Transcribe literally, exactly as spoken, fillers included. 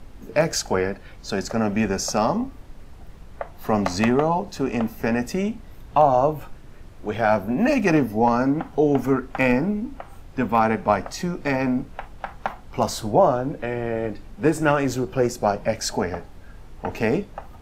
x squared. So it's going to be the sum from zero to infinity of, we have negative one over n divided by two n plus one, and this now is replaced by x squared. Okay,